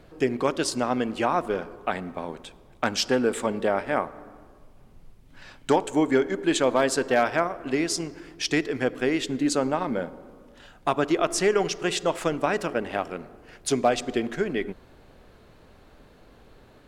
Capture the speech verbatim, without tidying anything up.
den Gottesnamen Jahwe einbaut, anstelle von der Herr. Dort, wo wir üblicherweise der Herr lesen, steht im Hebräischen dieser Name. Aber die Erzählung spricht noch von weiteren Herren, zum Beispiel den Königen.